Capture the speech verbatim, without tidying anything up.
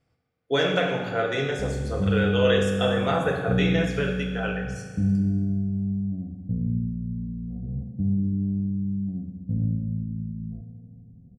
Cuenta con jardines a sus alrededores, además de jardines verticales.